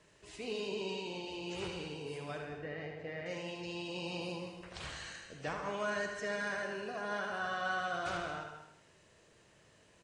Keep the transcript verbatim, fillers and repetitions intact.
في وردتين دعوة لا